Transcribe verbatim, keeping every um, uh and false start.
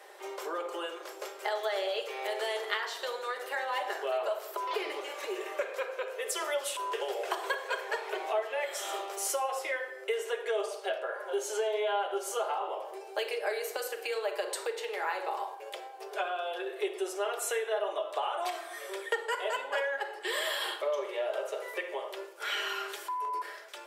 Brooklyn, L A, and then Asheville, North Carolina. Wow. Like a fucking hippie. It's a real shithole. Our next sauce here is the ghost pepper. This is a uh, this is a hot one. Like, are you supposed to feel like a twitch in your eyeball? Uh, it does not say that on the bottle anywhere. Oh yeah, that's a thick one.